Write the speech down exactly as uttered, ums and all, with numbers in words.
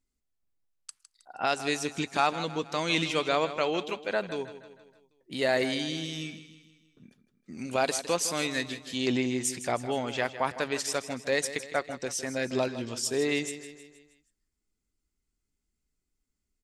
Às vezes eu clicava no botão e ele jogava para outro operador. E aí, em várias situações, né, de que eles ficavam, bom, já é a quarta vez que isso acontece, o que é que está acontecendo aí do lado de vocês?